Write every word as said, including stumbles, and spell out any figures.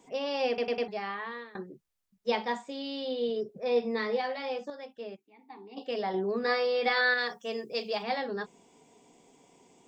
Eh, ya, ya casi eh, nadie habla de eso, de que decían también que la luna era, que el viaje a la luna